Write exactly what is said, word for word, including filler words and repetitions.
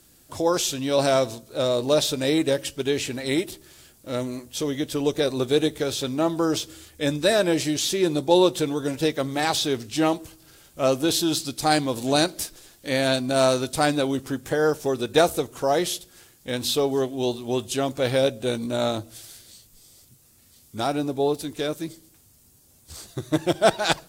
course, and you'll have uh, lesson eight, expedition eight. Um, so we get to look at Leviticus and Numbers. And then, as you see in the bulletin, we're going to take a massive jump. Uh, this is the time of Lent, and uh, the time that we prepare for the death of Christ. And so we're, we'll we'll jump ahead, and uh, not in the bulletin, Kathy?